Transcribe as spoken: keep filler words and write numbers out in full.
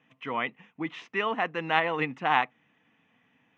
joint, which still had the nail intact.